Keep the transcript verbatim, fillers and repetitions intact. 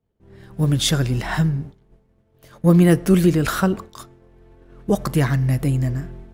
ومن شغل الهم ومن الذل للخلق، واقض عنا ديننا